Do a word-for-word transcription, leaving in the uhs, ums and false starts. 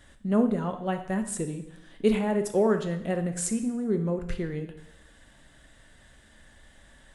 No doubt, like that city, it had its origin at an exceedingly remote period.